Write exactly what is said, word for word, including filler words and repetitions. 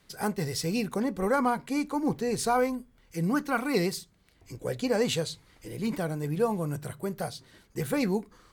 Antes de seguir con el programa, que como ustedes saben, en nuestras redes, en cualquiera de ellas, en el Instagram de Bilongo, en nuestras cuentas de Facebook,